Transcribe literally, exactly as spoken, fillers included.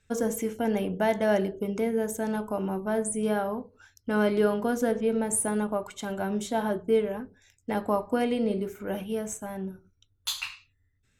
za sifa na ibada walipendeza sana kwa mavazi yao na waliongoza vyema sana kwa kuchangamsha hadhira, na kwa kweli nilifurahia sana.